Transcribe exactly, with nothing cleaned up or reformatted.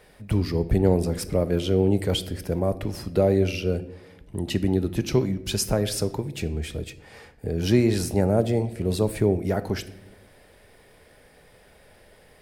Dużo o pieniądzach sprawia, że unikasz tych tematów, udajesz, że Ciebie nie dotyczą i przestajesz całkowicie myśleć. Żyjesz z dnia na dzień filozofią, jakoś